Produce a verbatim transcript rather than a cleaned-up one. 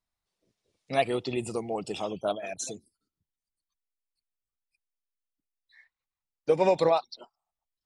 Non è che ho utilizzato molto il falò traversi. Dopo avevo provato.